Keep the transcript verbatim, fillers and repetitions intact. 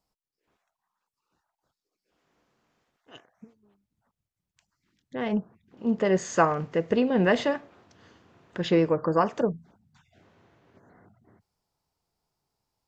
Eh, in- interessante. Prima invece facevi qualcos'altro?